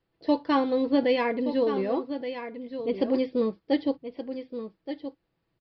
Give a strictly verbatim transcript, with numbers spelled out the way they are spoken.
tok kalmanıza da yardımcı tok oluyor. Da yardımcı oluyor. Metabolizmanızı da çok metabolizmanızı da çok